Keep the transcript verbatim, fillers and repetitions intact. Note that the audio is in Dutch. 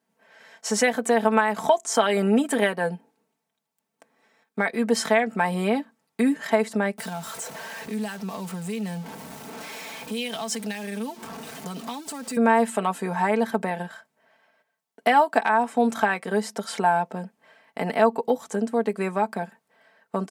Ze zeggen tegen mij, God zal je niet redden. Maar u beschermt mij, Heer. U geeft mij kracht. U laat me overwinnen. Heer, als ik naar u roep, dan antwoordt u mij vanaf uw heilige berg. Elke avond ga ik rustig slapen en elke ochtend word ik weer wakker. Want